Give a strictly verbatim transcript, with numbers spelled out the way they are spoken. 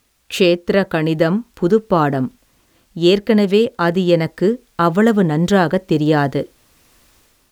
க்ஷேத்திர கணிதம் புதுப்பாடம், ஏற்கனவே அது எனக்கு அவ்வளவு நன்றாகத் தெரியாது.